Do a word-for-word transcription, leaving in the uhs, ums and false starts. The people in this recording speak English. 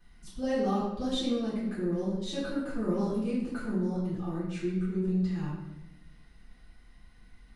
Blaylock, blushing like a girl, shook her curl and gave the colonel an arch reproving tap.